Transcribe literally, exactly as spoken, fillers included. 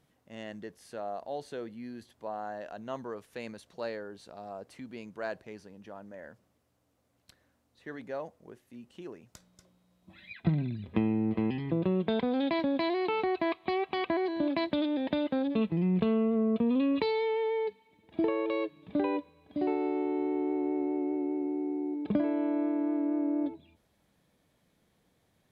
and it's uh, also used by a number of famous players, uh, two being Brad Paisley and John Mayer. So here we go with the Keeley.